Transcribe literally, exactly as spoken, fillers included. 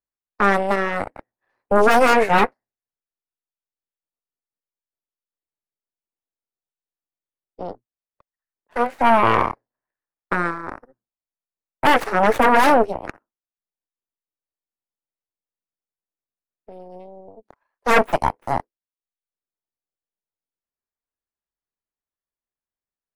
啊，那五个小时。嗯，它是啊日常的生活用品呢。嗯，要几个字？